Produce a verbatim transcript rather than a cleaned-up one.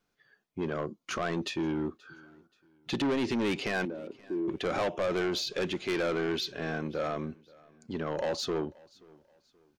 you know, trying to to do anything that he can to, to help others, educate others, and um, you know, also